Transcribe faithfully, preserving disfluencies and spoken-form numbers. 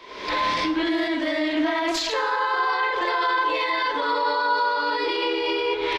by wyrwać